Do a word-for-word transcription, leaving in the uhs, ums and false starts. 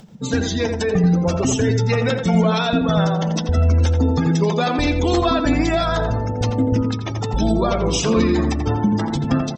se siente cuando se llena tu alma de toda mi cubanía. Cubano soy.